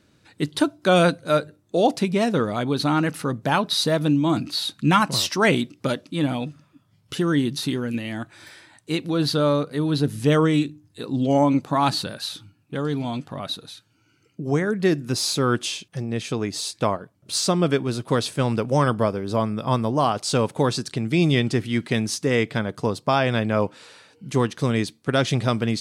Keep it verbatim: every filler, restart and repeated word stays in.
It took uh, uh, altogether, I was on it for about seven months. Not wow. straight, but, you know, periods here and there. It was a, it was a very long process, very long process. Where did the search initially start? Some of it was, of course, filmed at Warner Brothers on the, on the lot. So, of course, it's convenient if you can stay kind of close by. And I know George Clooney's production company